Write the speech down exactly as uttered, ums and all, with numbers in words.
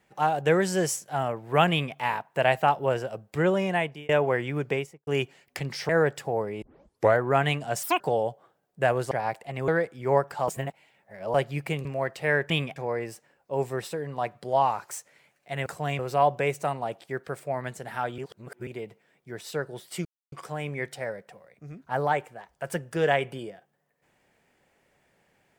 Uh, there was this uh, running app that I thought was a brilliant idea where you would basically control territory by running a circle that was tracked, and it would your colors in it. Like you can more territories over certain like blocks, and it claimed it was all based on like your performance and how you completed your circles to claim your territory. Mm-hmm. I like that. That's a good idea.